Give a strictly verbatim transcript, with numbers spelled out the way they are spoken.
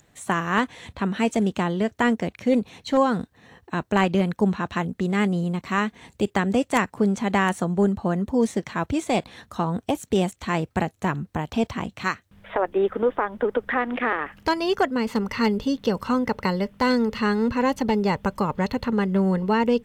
ษาทำให้จะมีการเลือกตั้งเกิดขึ้นช่วงปลายเดือนกุมภาพันธ์ปีหน้านี้นะคะติดตามได้จากคุณชฎาสมบูรณ์ผลผู้สื่อข่าวพิเศษของ เอส บี เอส ไทยประจำประเทศไทยค่ะสวัสดีคุณผู้ฟังทุกทุกท่านค่ะตอนนี้กฎหมายสำคัญที่เกี่ยวข้องกับการเลือกตั้งทั้งพระราชบัญญัติประกอบรัฐธรรมนูญว่าด้วย